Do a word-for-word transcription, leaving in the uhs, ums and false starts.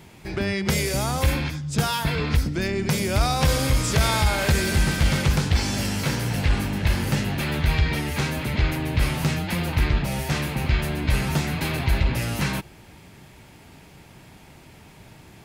Baby, hold tight, baby, hold tight.